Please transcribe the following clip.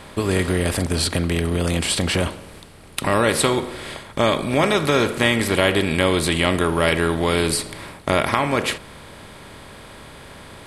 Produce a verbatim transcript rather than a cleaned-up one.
Absolutely agree. I think this is going to be a really interesting show. All right. So uh, one of the things that I didn't know as a younger writer was uh, how much